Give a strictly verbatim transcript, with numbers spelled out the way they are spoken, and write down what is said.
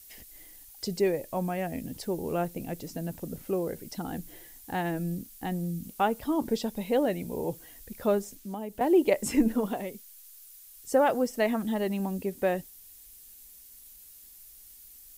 to do it on my own at all. I think I just end up on the floor every time. Um, and I can't push up a hill anymore because my belly gets in the way. So at Worcester, they haven't had anyone give birth.